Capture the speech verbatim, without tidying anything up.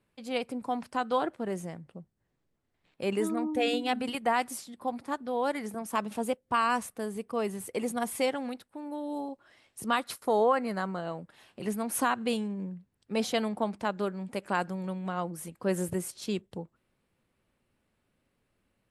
direito em computador, por exemplo. Eles não têm Hum, habilidades de computador, eles não sabem fazer pastas e coisas. Eles nasceram muito com o smartphone na mão. Eles não sabem mexer num computador, num teclado, num mouse, coisas desse tipo.